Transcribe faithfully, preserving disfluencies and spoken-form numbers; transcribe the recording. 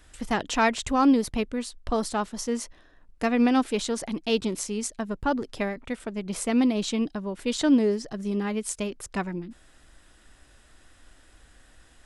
without charge to all newspapers, post offices, government officials, and agencies of a public character for the dissemination of official news of the United States government.